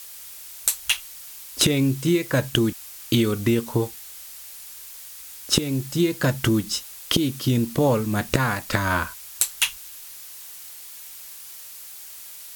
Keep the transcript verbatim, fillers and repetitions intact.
Ceng tye ka tuc i odiko. Ceng tye ka tuc ki i kin pol matar tar.